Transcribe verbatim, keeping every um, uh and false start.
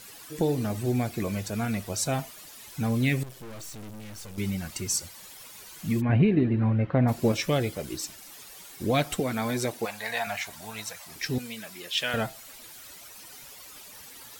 upepo unavuma kilomita nane kwa saa na unyevu kwa asilimia sabini na tisa. Juma hili linaonekana kuwa shwari kabisa. Watu wanaweza kuendelea na shughuli za kiuchumi na biashara